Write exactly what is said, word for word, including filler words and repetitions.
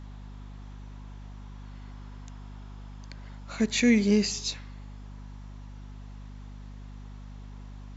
хочу есть